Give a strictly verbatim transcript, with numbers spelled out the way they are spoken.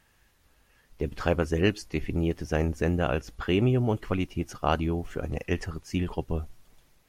Der Betreiber selbst definierte seinen Sender als Premium- und Qualitätsradio für eine ältere Zielgruppe.